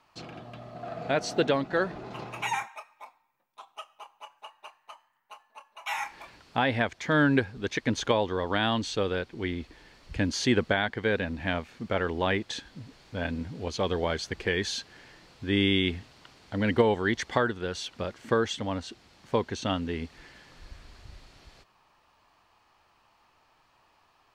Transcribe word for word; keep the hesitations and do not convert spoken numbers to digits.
That's the dunker. I have turned the chicken scalder around so that we can see the back of it and have better light than was otherwise the case. The, I'm going to go over each part of this, but first I want to focus on the